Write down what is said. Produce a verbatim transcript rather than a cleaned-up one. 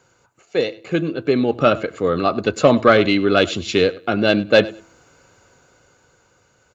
fit couldn't have been more perfect for him, like with the Tom Brady relationship, and then they've